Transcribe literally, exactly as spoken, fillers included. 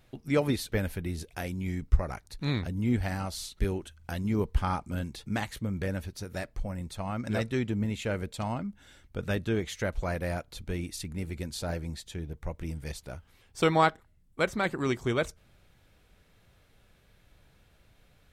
The obvious benefit is a new product, mm. a new house built, a new apartment, maximum benefits at that point in time. And yep. they do diminish over time, but they do extrapolate out to be significant savings to the property investor. So, Mike, let's make it really clear. Let's